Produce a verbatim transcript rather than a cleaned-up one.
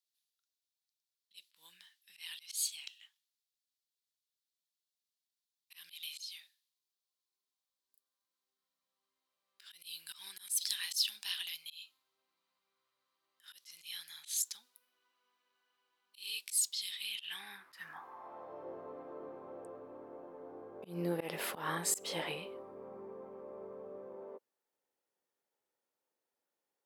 les paumes vers le ciel. Fermez les yeux. Prenez une grande inspiration par le nez. Retenez un instant et expirez lentement. Une nouvelle fois, inspirez.